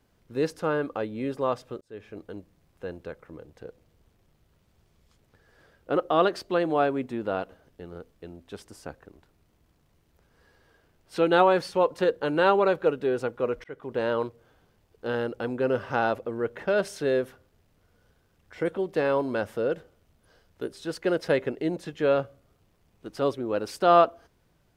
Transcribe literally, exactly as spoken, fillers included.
This time I use last position and then decrement it. And I'll explain why we do that in, a, in just a second. So now I've swapped it, and now what I've got to do is I've got to trickle down, and I'm going to have a recursive trickle down method that's just going to take an integer that tells me where to start,